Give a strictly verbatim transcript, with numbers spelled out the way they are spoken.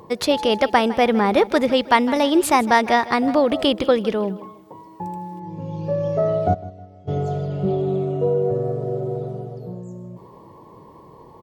கேட்டு பயன்பெறுமாறு புதுகை பண்பலையின் சார்பாக அன்போடு கேட்டுக்கொள்கிறோம்.